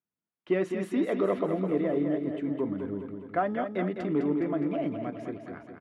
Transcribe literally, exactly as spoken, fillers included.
K I C C e gorofa mong'ere ahinya e chuny boma Nairobi. Kanyo emitime rombe mang'eny mag sirkal.